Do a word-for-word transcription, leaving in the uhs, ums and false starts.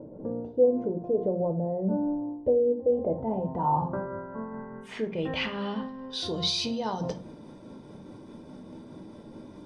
天主借着我们卑微的代祷，赐给他所需要的。